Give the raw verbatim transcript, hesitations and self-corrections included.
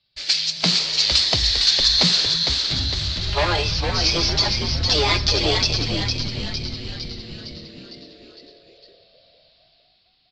Voice system deactivated.